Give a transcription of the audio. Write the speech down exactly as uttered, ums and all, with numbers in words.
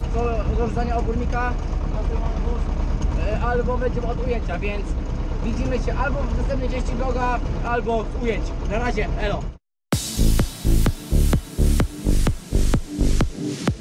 rozdania ogórnika na tym wóz, albo będziemy od ujęcia, więc widzimy się albo w następnej części vloga, albo w ujęciu. Na razie, elo!